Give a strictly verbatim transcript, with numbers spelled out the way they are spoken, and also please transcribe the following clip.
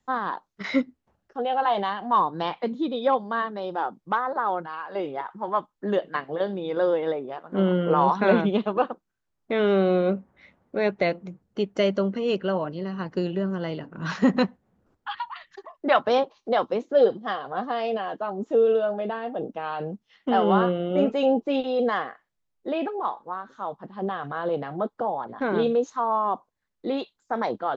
ค่ะเขาเรียกอะไรนะหมอแมะเป็นที่นิยมมากในแบบบ้านเรานะอะไรอย่างเงี้ยเพราะแบบเหลือหนังเรื่องนี้เลยอะไรอย่างเงี้ยมันอืมก็แบบล้ออะค่ะไรอย่างเงี้ยแบบเออเออแต่ติดใจตรงพระเอกหล่อนี่แหละค่ะคือเรื่องอะไรเหรอคะ เดี๋ยวไปเดี๋ยวไปสืบหามาให้นะจำชื่อเรื่องไม่ได้เหมือนกันอืแต่ว่าจริงมๆจีนอ่ะลี่ต้องบอกว่าเขาพัฒนามากเลยนะเมื่อก่อนอ่ะค่ะลี่ไม่ชอบลี่สมัยก่อน